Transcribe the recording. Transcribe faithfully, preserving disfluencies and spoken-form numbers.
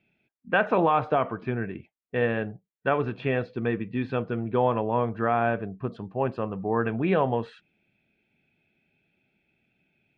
that's a lost opportunity. And that was a chance to maybe do something, go on a long drive and put some points on the board. And we almost